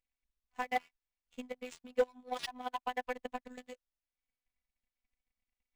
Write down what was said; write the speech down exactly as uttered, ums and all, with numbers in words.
அட, இந்த லிஸ்ட் மிகவும் மோசமாக பதப்படுத்தப்பட்டுள்ளது.